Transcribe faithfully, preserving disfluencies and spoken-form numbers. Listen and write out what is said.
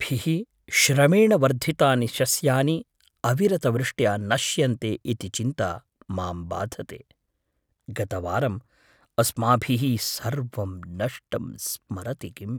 अस्माभिः श्रमेण वर्धितानि शस्यानि अविरतवृष्ट्या नश्यन्ते इति चिन्ता मां बाधते। गतवारम् अस्माभिः सर्वं नष्टं स्मरति किम्?